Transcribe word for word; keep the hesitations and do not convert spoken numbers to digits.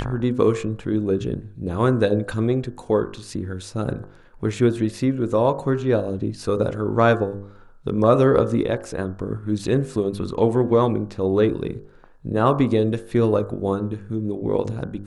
her devotion to religion, now and then coming to court to see her son, where she was received with all cordiality, so that her rival, the mother of the ex-emperor, whose influence was overwhelming till lately, now began to feel like one to whom the world had become